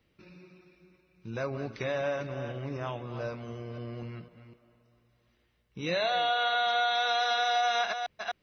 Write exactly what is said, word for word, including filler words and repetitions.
لو كانوا يعلمون. يا